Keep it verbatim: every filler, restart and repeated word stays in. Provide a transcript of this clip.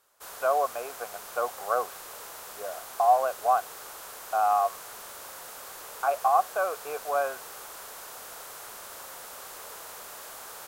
so amazing and so gross. Yeah. All at once. Um, I also, it was,